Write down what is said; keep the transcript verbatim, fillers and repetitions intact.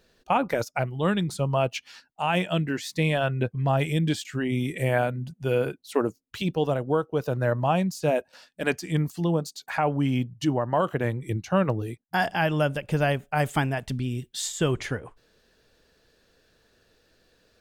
podcast, I'm learning so much. I understand my industry and the sort of people that I work with and their mindset, and it's influenced how we do our marketing internally. I, I love that because I I find that to be so true.